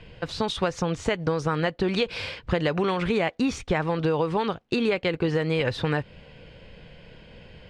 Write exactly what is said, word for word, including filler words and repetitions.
mille neuf cent soixante-sept dans un atelier près de la boulangerie à Isques avant de revendre il y a quelques années son affaire.